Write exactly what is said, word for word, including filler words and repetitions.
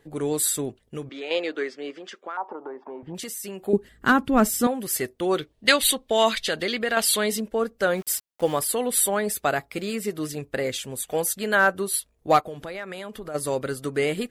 Grosso. No biênio dois mil e vinte e quatro a dois mil e vinte e cinco, a atuação do setor deu suporte a deliberações importantes, como as soluções para a crise dos empréstimos consignados, o acompanhamento das obras do B R